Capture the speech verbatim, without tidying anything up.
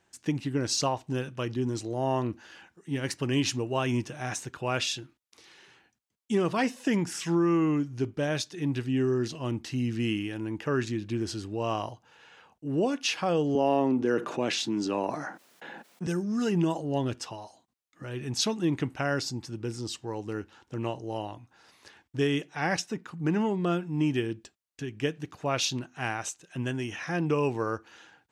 think you're going to soften it by doing this long, you know, explanation about why you need to ask the question. You know, if I think through the best interviewers on T V, and encourage you to do this as well, watch how long their questions are. They're really not long at all, right? And certainly in comparison to the business world, they're they're not long. They ask the minimum amount needed to get the question asked, and then they hand over